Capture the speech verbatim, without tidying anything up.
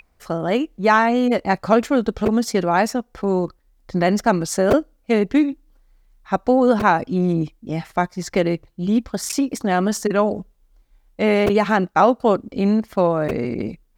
Frederik. Jeg er Cultural Diplomacy Advisor på den danske ambassade her i byen. Har boet her i, ja faktisk er det lige præcis nærmest et år. Jeg har en baggrund inden for